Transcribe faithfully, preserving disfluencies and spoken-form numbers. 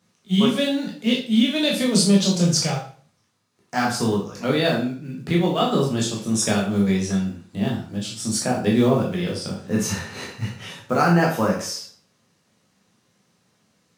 Even it, even if it was Mitchelton Scott. Absolutely. Oh, yeah. People love those Mitchelton Scott movies. And, yeah, Mitchelton Scott. They do all that video stuff. It's, but on Netflix,